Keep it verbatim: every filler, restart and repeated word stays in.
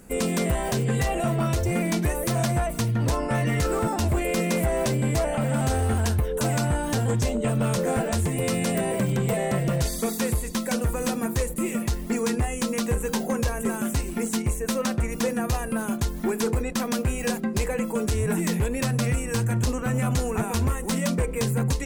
lelo matida mongani lumbwi kuchinja makalasi bavesi tikanovala mavesti iwe naine teze kukondana nishi isezona tilipena vana wenze kunitamangira nikalikunjira nonilandilila katundu na nyamula uyembekeza kuti